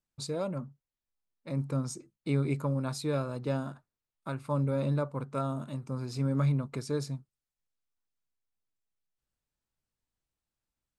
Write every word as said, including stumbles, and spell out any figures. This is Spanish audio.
océano. Entonces, y, y como una ciudad allá al fondo en la portada. Entonces sí me imagino que es ese.